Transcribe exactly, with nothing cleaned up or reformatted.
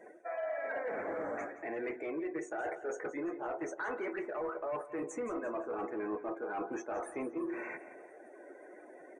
Eine Legende besagt, dass Kabinenpartys angeblich auch auf den Zimmern der Maturantinnen und Maturanten stattfinden.